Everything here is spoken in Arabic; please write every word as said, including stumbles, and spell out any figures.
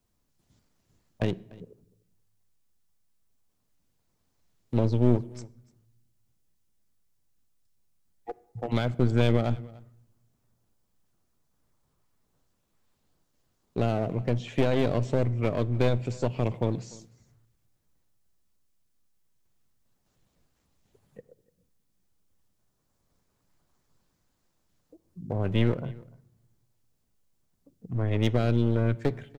أي مظبوط. هم عرفوا ازاي بقى؟ لا، ما كانش في أي آثار أقدام في الصحراء خالص. ما هو دي بقى ما هي دي بقى الفكرة.